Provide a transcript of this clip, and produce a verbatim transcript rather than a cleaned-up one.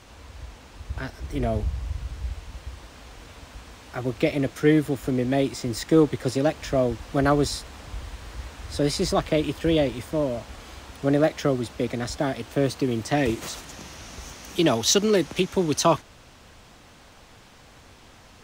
I, you know, I was getting approval from my mates in school because Electro, when I was, so this is like eighty-three, eighty-four, when Electro was big and I started first doing tapes, you know, suddenly people were talking